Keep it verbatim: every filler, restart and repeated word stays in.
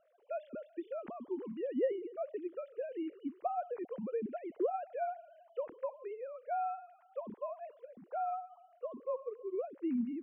dan tak bisa mampu membiayai fasilitas dari hibah dari pemerintah itu ada. Contoh P L K, contoh S M K, contoh perguruan tinggi